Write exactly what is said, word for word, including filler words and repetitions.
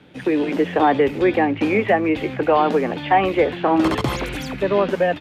We, we decided we're going to use our music for God, we're going to change our songs. It was about